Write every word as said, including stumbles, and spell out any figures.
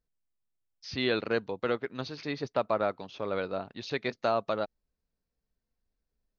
Sí, el repo, pero que- no sé si está para consola, ¿verdad? Yo sé que está para...